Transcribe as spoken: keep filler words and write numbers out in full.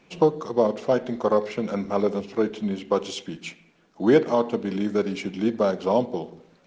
spoke about fighting corruption and maladministration in his budget speech. We at O U T A believe that he should lead by example